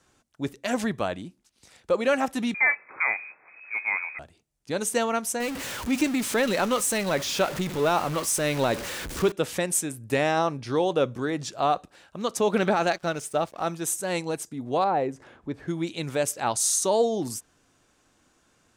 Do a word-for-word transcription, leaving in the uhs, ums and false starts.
with everybody, but we don't have to be. Do you understand what I'm saying? We can be friendly. I'm not saying like shut people out. I'm not saying like put the fences down, draw the bridge up. I'm not talking about that kind of stuff. I'm just saying let's be wise with who we invest our souls